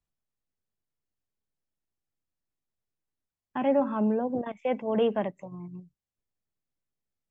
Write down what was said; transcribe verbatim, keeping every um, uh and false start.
अरे तो हम लोग नशे थोड़ी करते हैं।